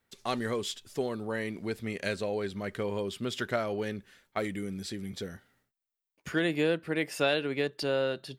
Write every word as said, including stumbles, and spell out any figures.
I'm your host, Thorn Rain. With me, as always, my co-host, Mister Kyle Wynn. How you doing this evening, sir? Pretty good. Pretty excited. We get uh, to